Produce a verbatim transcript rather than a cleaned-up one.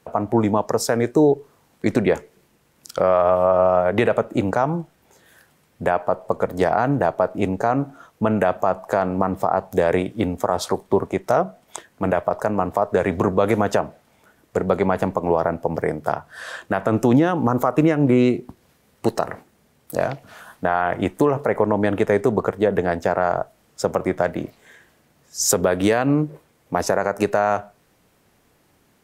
delapan puluh lima persen itu, itu dia. Uh, dia dapat income, dapat pekerjaan, dapat income, mendapatkan manfaat dari infrastruktur kita, mendapatkan manfaat dari berbagai macam, berbagai macam pengeluaran pemerintah. Nah, tentunya manfaat ini yang diputar. Ya. Nah, itulah perekonomian kita itu bekerja dengan cara seperti tadi. Sebagian masyarakat kita